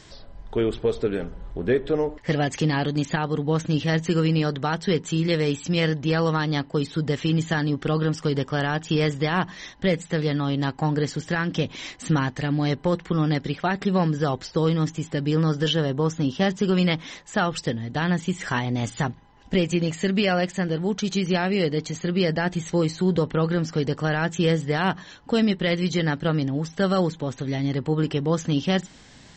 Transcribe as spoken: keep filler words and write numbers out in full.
koji je uspostavljen u Dejtonu. Hrvatski narodni sabor u Bosni i Hercegovini odbacuje ciljeve i smjer djelovanja koji su definisani u programskoj deklaraciji S D A predstavljenoj na kongresu stranke. Smatramo je potpuno neprihvatljivom za opstojnost i stabilnost države Bosne i Hercegovine, saopšteno je danas iz H N S-a. Predsjednik Srbije Aleksandar Vučić izjavio je da će Srbija dati svoj sud o programskoj deklaraciji S D A kojem je predviđena promjena Ustava, uspostavljanje Republike Bosne i Hercegovine